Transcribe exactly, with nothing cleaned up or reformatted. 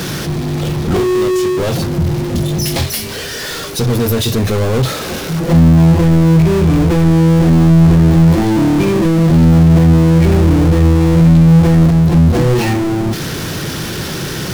lub na przykład, zapewne znacie ten kawałek.